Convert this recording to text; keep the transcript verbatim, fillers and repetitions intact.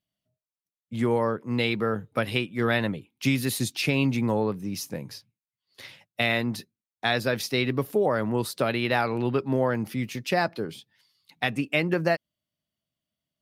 your neighbor, but hate your enemy. Jesus is changing all of these things. And as I've stated before, and we'll study it out a little bit more in future chapters, at the end of that